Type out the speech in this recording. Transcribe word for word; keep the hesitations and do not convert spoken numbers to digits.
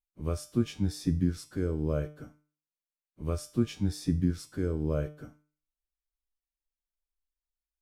Восточно-сибирская лайка. Восточно-сибирская лайка.